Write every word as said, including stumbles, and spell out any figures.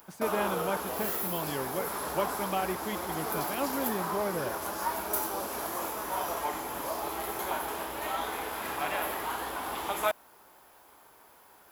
Sit down and watch a testimony or watch somebody preaching or something. I really enjoy that.